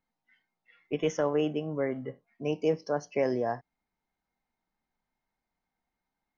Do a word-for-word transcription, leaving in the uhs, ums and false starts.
It is a wading bird, native to Australia.